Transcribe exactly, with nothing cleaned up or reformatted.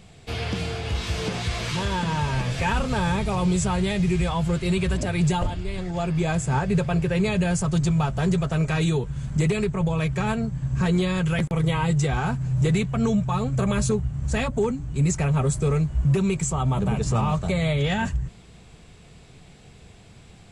Nah, karena kalau misalnya di dunia off-road ini kita cari jalannya yang luar biasa, di depan kita ini ada satu jembatan, jembatan kayu. Jadi yang diperbolehkan hanya drivernya aja. Jadi penumpang termasuk saya pun ini sekarang harus turun demi keselamatan. Demi keselamatan. Oke ya.